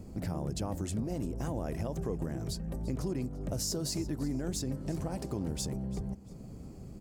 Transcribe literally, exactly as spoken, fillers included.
The college offers many allied health programs, including associate degree nursing and practical nursing.